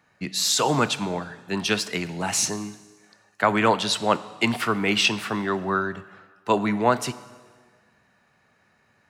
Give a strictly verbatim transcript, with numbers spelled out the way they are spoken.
It's so much more than just a lesson. God, we don't just want information from your word, but we want to